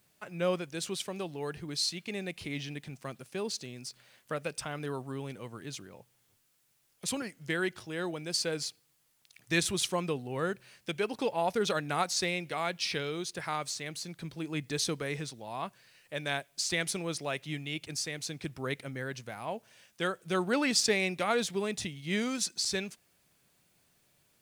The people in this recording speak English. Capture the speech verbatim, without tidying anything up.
know that this was from the Lord, who was seeking an occasion to confront the Philistines, for at that time they were ruling over Israel. I just want to be very clear when this says this was from the Lord. The biblical authors are not saying God chose to have Samson completely disobey his law and that Samson was like unique and Samson could break a marriage vow. They're, they're really saying God is willing to use sinful